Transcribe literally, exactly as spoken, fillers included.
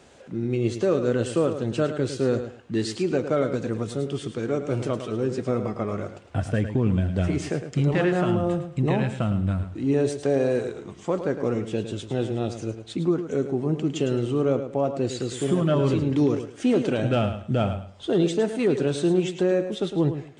Ministerul de resort încearcă să deschidă calea către învățământul superior pentru absolvenții fără bacalaureat. Asta e culmea, da. Interesant, interesant, da. Este foarte corect ceea ce spuneți dumneavoastră. Sigur, cuvântul cenzură poate să sune puțin dur. Filtre. Da, da. Sunt niște filtre, sunt niște, cum să spun,